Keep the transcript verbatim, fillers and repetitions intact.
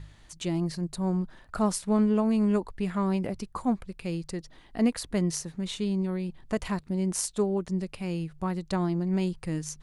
James and Tom cast one longing look behind at the complicated and expensive machinery that had been installed in the cave by the diamond makers,